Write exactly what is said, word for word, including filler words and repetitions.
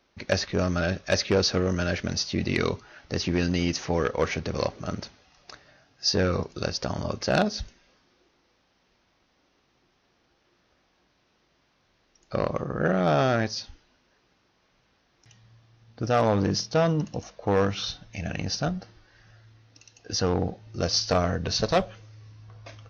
S Q L, S Q L Server Management Studio that you will need for Orchard development. So let's download that. Alright. The download is done, of course, in an instant. So let's start the setup.